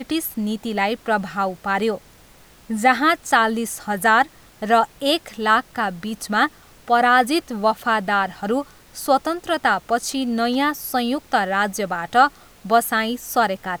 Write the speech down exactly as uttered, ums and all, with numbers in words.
British नीतिलाई प्रभाव पार्यो, जहाँ चालिस हजार र एक लाखका बिचमा पराजित वफादारहरू स्वतन्त्रतापछि नयाँ संयुक्त राज्यबाट बसाइँ सरेका